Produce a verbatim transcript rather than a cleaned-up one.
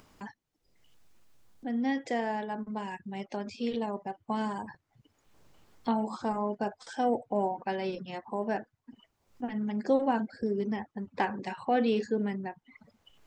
มันน่าจะลำบากไหมตอนที่เราแบบว่าเอาเขาแบบเข้าออกอะไรอย่างเงี้ยเพราะแบบมันมันก็วางพื้นอ่ะมันต่ำแต่ข้อดีคือมันแบบ